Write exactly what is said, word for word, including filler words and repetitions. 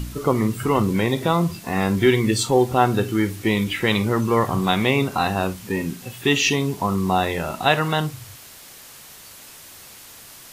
coming through on the main account, and during this whole time that we've been training Herblore on my main, I have been fishing on my uh, Ironman.